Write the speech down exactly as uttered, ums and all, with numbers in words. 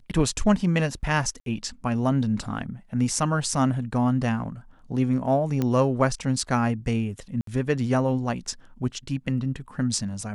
It was twenty minutes past eight by London time, and the summer sun had gone down, leaving all the low western sky bathed in vivid yellow light which deepened into crimson as I